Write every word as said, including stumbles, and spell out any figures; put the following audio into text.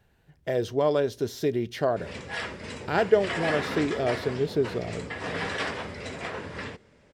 as well as the city charter. I don't want to see us, and this is uh,